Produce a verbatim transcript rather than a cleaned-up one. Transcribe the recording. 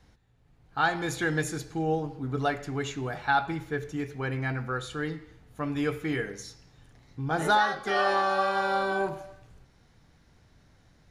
Hi, Mister and Missus Poole. We would like to wish you a happy fiftieth wedding anniversary from the Ophirs. Mazal Tov!